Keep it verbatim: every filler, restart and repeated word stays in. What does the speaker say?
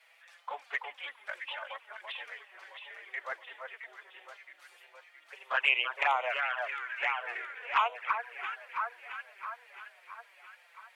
competitiva, diciamo, le partite per rimanere in gara, anche